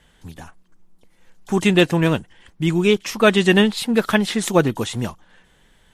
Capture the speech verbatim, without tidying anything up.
입니다. 푸틴 대통령은 미국의 추가 제재는 심각한 실수가 될 것이며